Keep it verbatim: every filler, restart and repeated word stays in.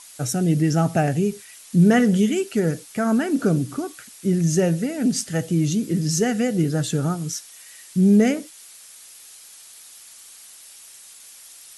personne est désemparée, malgré que, quand même, comme couple, ils avaient une stratégie, ils avaient des assurances, mais